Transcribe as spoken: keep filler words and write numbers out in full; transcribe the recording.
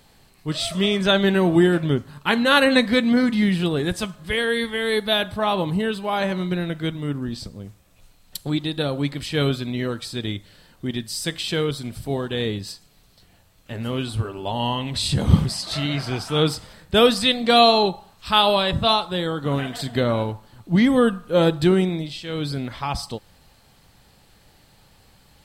which means I'm in a weird mood. I'm not in a good mood usually. That's a very, very bad problem. Here's why I haven't been in a good mood recently. We did a week of shows in New York City. We did six shows in four days. And those were long shows. Jesus. Those those didn't go how I thought they were going to go. We were uh, doing these shows in hostel.